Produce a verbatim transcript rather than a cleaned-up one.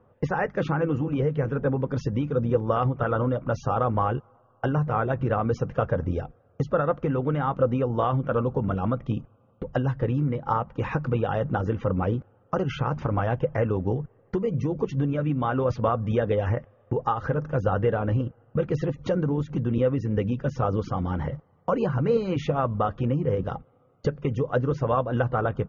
इस आयत का शान नुज़ूल यह है कि हज़रत अबू बकर सिद्दीक़ रज़ियल्लाहु ताला अन्हु ने अपना सारा माल अल्लाह ताला की राह में सदका कर दिया। इस पर अरब के लोगों ने आप रज़ियल्लाहु ताला अन्हु को मलामत की तो अल्लाह करीम ने आपके हक में आयत नाजिल फरमाई और इरशाद फरमाया कि ऐ लोगो, तुम्हें जो कुछ दुनियावी मालो असबाब दिया गया है वो आखिरत का ज़ादेरा नहीं बल्कि सिर्फ चंद रोज की दुनियावी जिंदगी का साजो सामान है और यह हमेशा बाकी नहीं रहेगा, जबकि जो अजर सवाब अल्लाह ताला के